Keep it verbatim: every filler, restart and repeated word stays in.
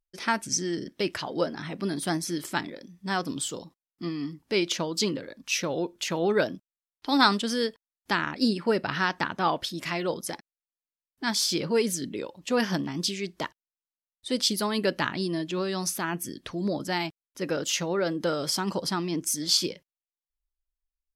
他只是被拷问啊，还不能算是犯人。那要怎么说？嗯，被囚禁的人，囚囚人，通常就是打役会把他打到皮开肉绽，那血会一直流，就会很难继续打。所以其中一个打役呢，就会用沙子涂抹在这个囚人的伤口上面止血。